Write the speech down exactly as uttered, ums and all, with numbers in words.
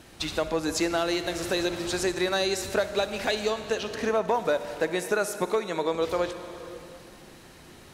gdzieś tam pozycję, no ale jednak zostaje zabity przez Adriana, jest frag dla Micha i on też odkrywa bombę. Tak więc teraz spokojnie mogą rotować